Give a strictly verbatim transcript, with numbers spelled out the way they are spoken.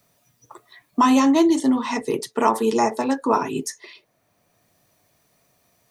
Mae angen iddyn nhw hefyd brofi lefel y gwaed